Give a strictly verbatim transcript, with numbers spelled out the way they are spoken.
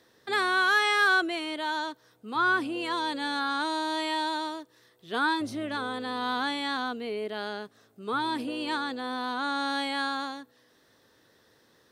आया मेरा माहियाना आया, रांझड़ाना आया मेरा माहियाना आया।